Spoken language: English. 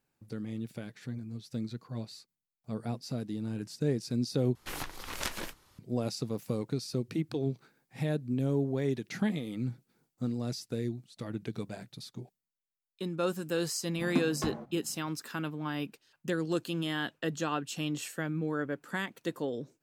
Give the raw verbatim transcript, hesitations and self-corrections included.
their manufacturing and those things across or outside the United States. And so less of a focus. So people had no way to train unless they started to go back to school. In both of those scenarios, it, it sounds kind of like they're looking at a job change from more of a practical